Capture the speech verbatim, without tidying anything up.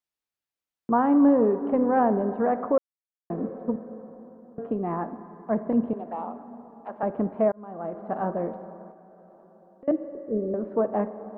My mood can run in direct correlation to what I'm looking at or thinking about as I compare my life to others. This is what